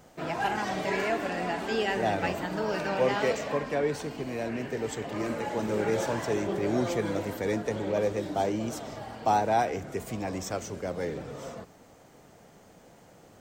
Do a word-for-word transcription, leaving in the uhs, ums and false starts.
Viajaron a Montevideo, pero desde Artigas, claro, desde Paysandú, de todos porque, lados. Porque a veces generalmente los estudiantes cuando egresan se distribuyen en los diferentes lugares del país para este, finalizar su carrera.